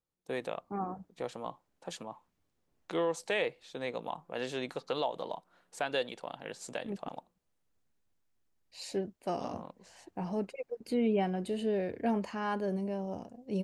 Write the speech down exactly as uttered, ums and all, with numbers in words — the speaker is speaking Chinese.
对的，嗯，叫什么？它什么？Girls' Day 是那个吗？反正是一个很老的了，三代女团还是四代女团了。是的。嗯，然后这部剧演了，就是让他的那个荧